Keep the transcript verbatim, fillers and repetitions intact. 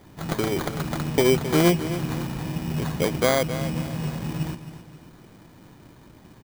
two, two, two, just like that.